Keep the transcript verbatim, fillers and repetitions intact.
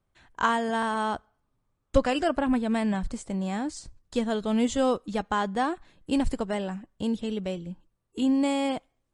Αλλά το καλύτερο πράγμα για μένα αυτής της ταινίας, και θα το τονίσω για πάντα, είναι αυτή η κοπέλα. Είναι η Χέιλι Μπέιλι. Είναι